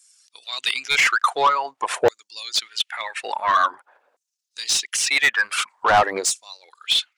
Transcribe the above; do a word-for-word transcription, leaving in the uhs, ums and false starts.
But while the English recoiled before the blows of his powerful arm, they succeeded in routing his followers.